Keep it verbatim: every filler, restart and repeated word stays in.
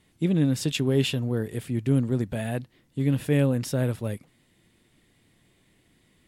even in a situation where if you're doing really bad, you're going to fail inside of like